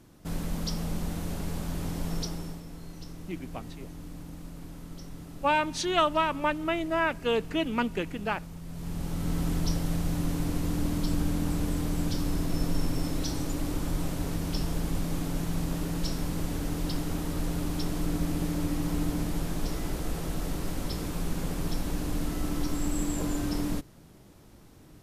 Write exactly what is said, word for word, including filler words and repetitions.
นี่คือความเชื่อความเชื่อว่ามันไม่น่าเกิดขึ้นมันเกิดขึ้นได้